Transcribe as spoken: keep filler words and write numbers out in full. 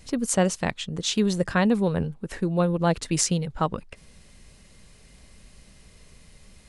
with satisfaction that she was the kind of woman with whom one would like to be seen in public.